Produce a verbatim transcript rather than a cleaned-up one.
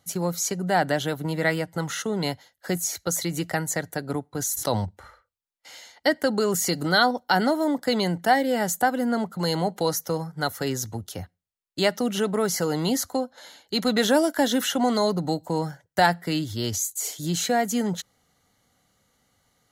его всегда, даже в невероятном шуме, хоть посреди концерта группы Stomp. Это был сигнал о новом комментарии, оставленном к моему посту на Фейсбуке. Я тут же бросила миску и побежала к ожившему ноутбуку. Так и есть. Еще один